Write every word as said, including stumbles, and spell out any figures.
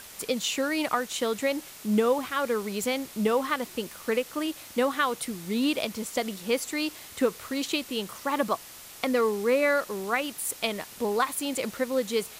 ensuring our children know how to reason, know how to think critically, know how to read and to study history, to appreciate the incredible and the rare rights and blessings and privileges